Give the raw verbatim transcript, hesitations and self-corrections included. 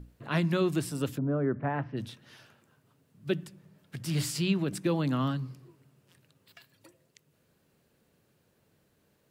I know this is a familiar passage, but, but do you see what's going on?